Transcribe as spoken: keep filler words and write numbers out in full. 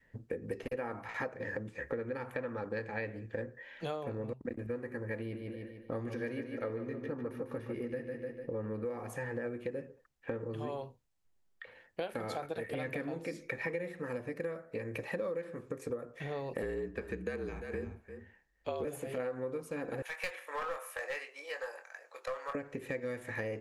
ب- بتلعب حتى يعني كنا بنلعب فعلا مع البنات عادي، فاهم؟ اه فالموضوع اه. بالنسبة لنا كان غريب، أو مش غريب، أو إن أنت لما تفكر فيه إيه ده، هو الموضوع سهل أوي كده، فاهم قصدي؟ اه لا ما كانش عندنا فهي الكلام ده كان ممكن، خالص. كانت حاجة رخمة على فكرة، يعني كانت حلوة ورخمة في نفس الوقت. اه آه، أنت بتتدلع، فاهم؟ اه دي بس حقيقة. فالموضوع سهل. أنا فاكر في مرة في إعدادي دي، أنا كنت أول مرة أكتب فيها جواب في حياتي.